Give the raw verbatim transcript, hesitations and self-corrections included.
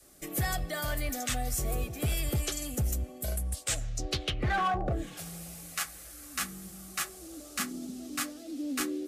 Top down in a Mercedes. No.